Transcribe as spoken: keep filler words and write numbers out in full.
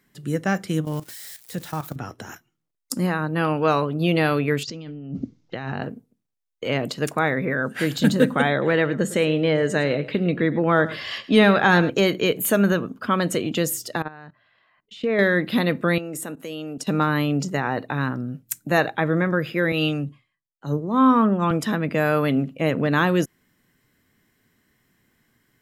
to be at that table to talk about that. Yeah, no, well, you know, you're singing uh, yeah, to the choir here, preaching to the choir, whatever the saying is. I, I couldn't agree more. You know, um, it, it some of the comments that you just uh, shared kind of bring something to mind that um, that I remember hearing a long, long time ago, and, and when I was